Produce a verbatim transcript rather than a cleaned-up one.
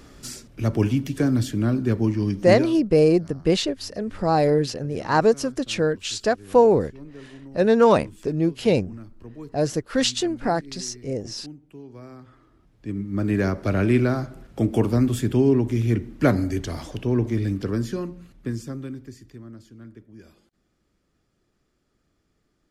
La política nacional de apoyo y cuidado. Then he bade the bishops and priors and the abbots of the church step forward and anoint the new king, as the Christian practice is. De manera paralela, concordándose todo lo que es el plan de trabajo, todo lo que es la intervención, pensando en este sistema nacional de cuidado.